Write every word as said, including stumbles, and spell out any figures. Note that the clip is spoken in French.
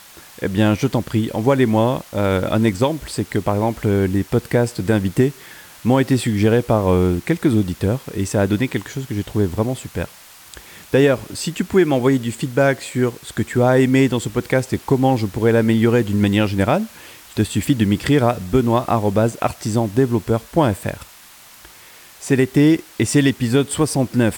Eh bien, je t'en prie, envoie-les-moi. Euh, un exemple, c'est que par exemple, les podcasts d'invités m'ont été suggérés par euh, quelques auditeurs et ça a donné quelque chose que j'ai trouvé vraiment super. D'ailleurs, si tu pouvais m'envoyer du feedback sur ce que tu as aimé dans ce podcast et comment je pourrais l'améliorer d'une manière générale, il te suffit de m'écrire à benoît arobase artisan développeur point f r. C'est l'été et c'est l'épisode soixante-neuf.